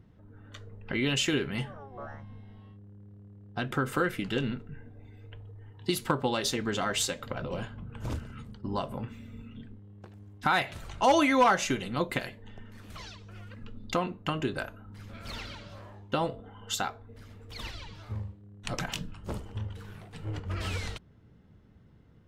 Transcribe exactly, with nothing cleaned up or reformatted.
Are you gonna shoot at me? I'd prefer if you didn't. These purple lightsabers are sick, by the way. Love them. Hi. Oh, you are shooting. Okay. Don't don't do that. Don't stop. Okay.